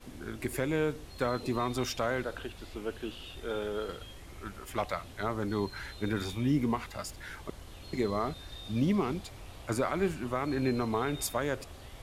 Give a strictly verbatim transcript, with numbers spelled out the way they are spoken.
Gefälle, da die waren so steil, da kriegtest du wirklich äh, Flattern, ja, wenn du wenn du das noch nie gemacht hast. Und das Lustige war, niemand also alle waren in den normalen Zweier